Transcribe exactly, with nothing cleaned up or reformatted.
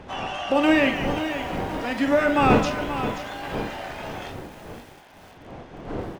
Bonne nuit. Thank you very much.